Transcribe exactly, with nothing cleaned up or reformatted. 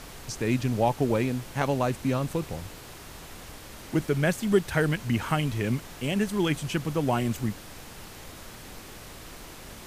stage and walk away and have a life beyond football. With the messy retirement behind him and his relationship with the Lions re-